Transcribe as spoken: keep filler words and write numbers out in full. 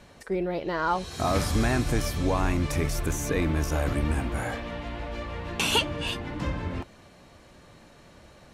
screen right now. Osmanthus wine tastes the same as I remember.